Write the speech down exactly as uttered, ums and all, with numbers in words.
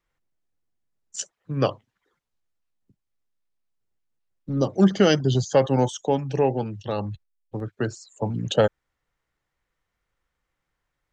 No, no, ultimamente c'è stato uno scontro con Trump, per questo, fam- cioè,